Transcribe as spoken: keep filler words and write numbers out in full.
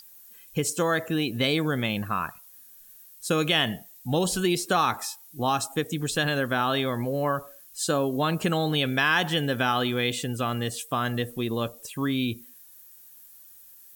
Historically, they remain high. So again, most of these stocks lost fifty percent of their value or more. So one can only imagine the valuations on this fund if we look three